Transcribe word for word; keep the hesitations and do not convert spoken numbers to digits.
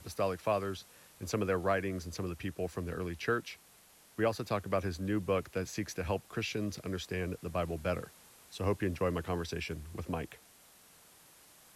Apostolic Fathers and some of their writings and some of the people from the early church. We also talk about his new book that seeks to help Christians understand the Bible better. So I hope you enjoy my conversation with Mike.